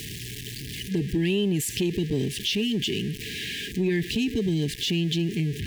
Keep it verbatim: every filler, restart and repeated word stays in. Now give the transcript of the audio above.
the brain is capable of changing, we are capable of changing and